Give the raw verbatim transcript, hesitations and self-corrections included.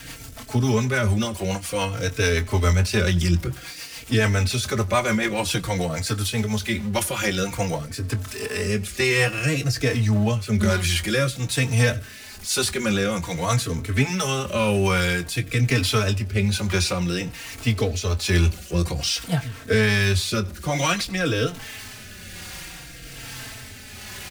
kunne du undvære hundrede kroner for at uh, kunne være med til at hjælpe, jamen så skal du bare være med i vores konkurrence. Du tænker måske, hvorfor har I lavet en konkurrence? Det, det, det er ren og skær jura, som gør, at hvis vi skal lave sådan en ting her, så skal man lave en konkurrence, hvor man kan vinde noget, og øh, til gengæld så alle de penge, som bliver samlet ind, de går så til Røde Kors. Ja. Øh, så konkurrencen, vi har lavet,